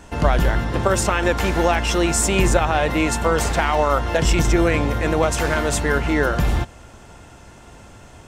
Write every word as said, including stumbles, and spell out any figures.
project. The first time that people actually see Zaha Hadid's first tower that she's doing in the Western Hemisphere here.